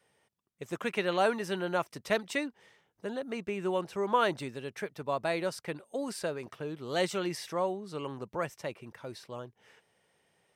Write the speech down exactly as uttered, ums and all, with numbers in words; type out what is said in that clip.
If the cricket alone isn't enough to tempt you, then let me be the one to remind you that a trip to Barbados can also include leisurely strolls along the breathtaking coastline,